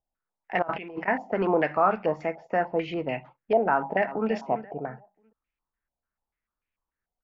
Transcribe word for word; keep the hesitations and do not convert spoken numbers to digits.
En el primer cas tenim un acord de sexta afegida i en l'altre un de sèptima.